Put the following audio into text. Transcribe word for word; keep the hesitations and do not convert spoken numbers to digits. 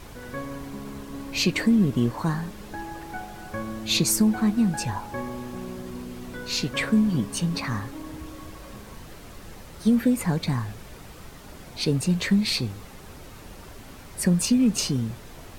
是春雨梨花，是松花酿酒，是春雨煎茶。莺飞草长，人间春始。从今日起，